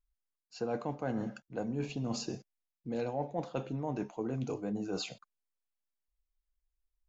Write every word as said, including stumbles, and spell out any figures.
C'est la campagne la mieux financée, mais elle rencontre rapidement des problèmes d'organisation.